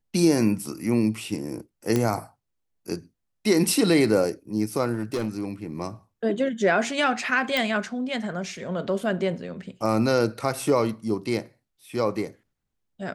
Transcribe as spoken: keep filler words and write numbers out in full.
电子用品，哎呀，呃，电器类的，你算是电子用品吗？对，就是只要是要插电、要充电才能使用的，都算电子用品。啊、那它需要有电，需要电。对，